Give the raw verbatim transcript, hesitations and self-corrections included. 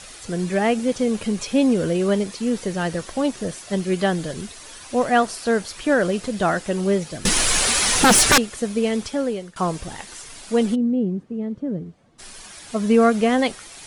man drags it in continually when its use is either pointless and redundant, or else serves purely to darken wisdom. He speaks of the Antillean complex when he means the Antilles, of the organic